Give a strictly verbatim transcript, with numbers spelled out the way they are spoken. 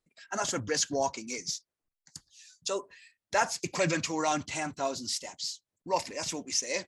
And that's what brisk walking is. So that's equivalent to around ten thousand steps, roughly. That's what we say.